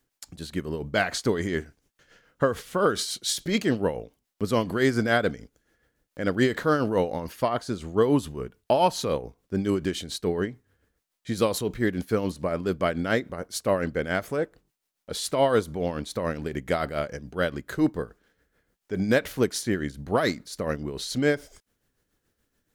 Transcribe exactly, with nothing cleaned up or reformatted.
just give a little backstory here. Her first speaking role was on Grey's Anatomy and a reoccurring role on Fox's Rosewood, also the New Edition story. She's also appeared in films by Live by Night, by, starring Ben Affleck, A Star is Born, starring Lady Gaga and Bradley Cooper, the Netflix series Bright, starring Will Smith,